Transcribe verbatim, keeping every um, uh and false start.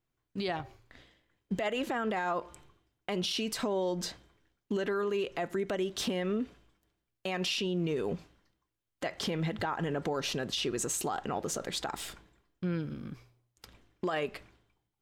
Yeah. Betty found out, and she told literally everybody Kim, and she knew that Kim had gotten an abortion and that she was a slut and all this other stuff. Mm. Like,